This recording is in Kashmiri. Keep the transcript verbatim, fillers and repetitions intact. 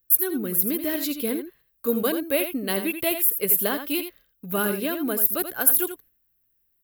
مٔنٛزمہِ درجہِ كٮ۪ن كُمبن پٮ۪ٹھ نوِ ٹیكس اصلاح کہِ واریاہ مثبت اثرُک